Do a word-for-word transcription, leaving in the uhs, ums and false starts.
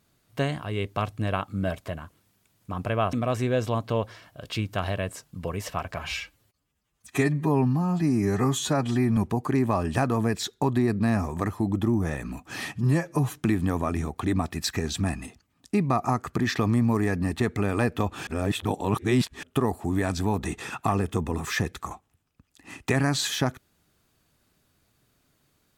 T a jej partnera Mertena. Mám pre vás mrazivé zlato, číta herec Boris Farkaš. Keď bol malý, rozsadlinu pokrýval ľadovec od jedného vrchu k druhému. Neovplyvňovali ho klimatické zmeny. Iba ak prišlo mimoriadne teplé leto, trochu viac vody, ale to bolo všetko. Teraz však